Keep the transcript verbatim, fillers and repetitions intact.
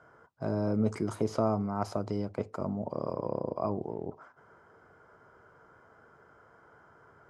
آآ مثل خصام مع صديقك م أو